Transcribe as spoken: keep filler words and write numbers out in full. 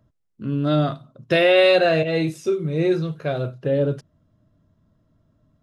Não, Terra, é isso mesmo, cara. Terra.